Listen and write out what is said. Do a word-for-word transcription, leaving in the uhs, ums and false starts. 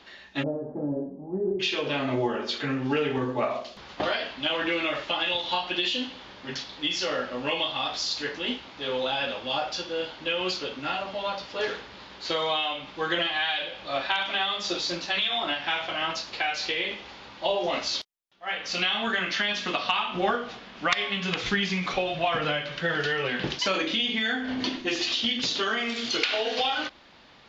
And then it's going to really chill down the water. It's going to really work well. Alright, now we're doing our final hop addition. We're, these are aroma hops strictly. They will add a lot to the nose, but not a whole lot to flavor. So um, we're going to add a half an ounce of Centennial and a half an ounce of Cascade all at once. Alright, so now we're going to transfer the hot wort right into the freezing cold water that I prepared earlier. So the key here is to keep stirring the cold water